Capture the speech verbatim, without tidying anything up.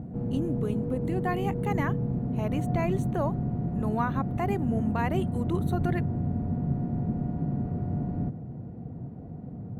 ᱤᱧ ᱵᱟᱹᱧ ᱯᱟᱹᱛᱭᱟᱹᱣ ᱫᱟᱲᱮᱭᱟᱜ ᱠᱟᱱᱟ ᱦᱮᱨᱤ ᱥᱴᱟᱭᱞᱥ ᱫᱚ ᱱᱚᱣᱟ ᱦᱟᱯᱛᱟ ᱨᱮ ᱢᱩᱢᱵᱟᱭ ᱨᱮᱭ ᱩᱫᱩᱜ ᱥᱚᱫᱚᱨᱮᱫ